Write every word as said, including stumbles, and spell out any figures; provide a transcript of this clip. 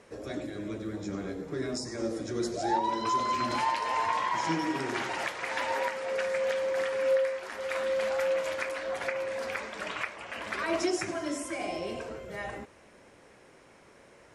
Thank you, I'm glad you enjoyed it. Put your hands together for Joe Esposito, ladies and gentlemen. I just want to say that